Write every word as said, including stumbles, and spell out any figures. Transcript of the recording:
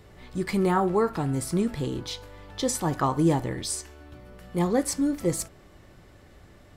You can now work on this new page, just like all the others. Now let's move this